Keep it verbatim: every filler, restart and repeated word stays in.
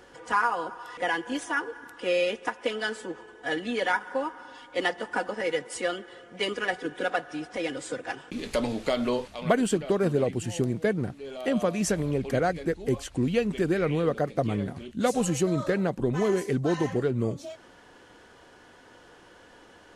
Estado garantizan que éstas tengan su liderazgo en altos cargos de dirección dentro de la estructura partidista y en los órganos. Estamos buscando... Varios sectores de la oposición interna enfatizan en el carácter excluyente de la nueva Carta Magna. La oposición interna promueve el voto por el no.